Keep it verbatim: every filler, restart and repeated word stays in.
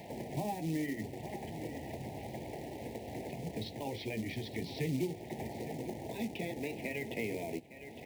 Pardon me. Das ausländisches Gesindel. I can't make head or tail out of it.